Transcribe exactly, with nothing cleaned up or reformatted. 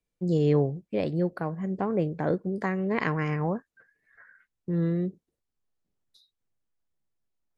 nhiều, với lại nhu cầu thanh toán điện tử cũng tăng á, ào ào á. Ừ.